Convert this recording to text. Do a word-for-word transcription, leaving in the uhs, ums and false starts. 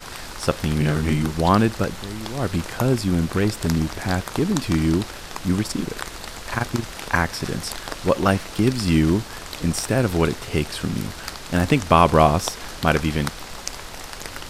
Something you never knew you wanted, but there you are. Because you embrace the new path given to you, you receive it. Happy accidents. What life gives you instead of what it takes from you. And I think Bob Ross might have even